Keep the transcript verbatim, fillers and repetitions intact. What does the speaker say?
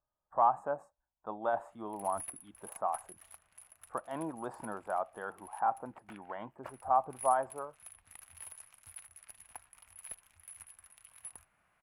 process, the less you'll want to eat the sausage. For any listeners out there who happen to be ranked as a top advisor,